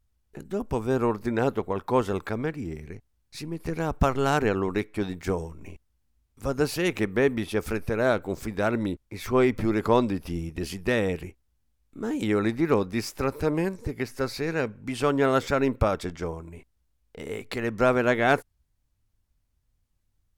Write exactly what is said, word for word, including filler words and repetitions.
e dopo aver ordinato qualcosa al cameriere si metterà a parlare all'orecchio di Johnny. Va da sé che Baby si affretterà a confidarmi i suoi più reconditi desideri, ma io le dirò distrattamente che stasera bisogna lasciare in pace Johnny e che le brave ragazze